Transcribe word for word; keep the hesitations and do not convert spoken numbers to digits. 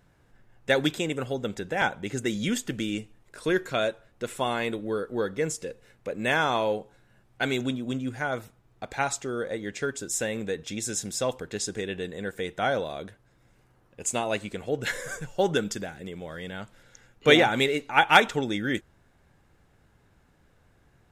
that we can't even hold them to that, because they used to be clear-cut, defined, we're, we're against it. But now, I mean, when you when you have a pastor at your church that's saying that Jesus himself participated in interfaith dialogue, it's not like you can hold hold them to that anymore, you know? But yeah, yeah I mean, it, I, I totally agree.